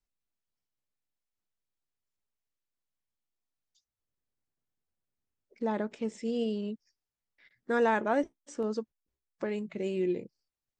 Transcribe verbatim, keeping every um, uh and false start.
Claro que sí. No, la verdad, eso es súper increíble.